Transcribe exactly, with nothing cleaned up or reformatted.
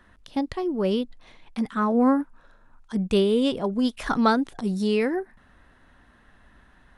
Can't I wait an hour, a day, a week, a month, a year?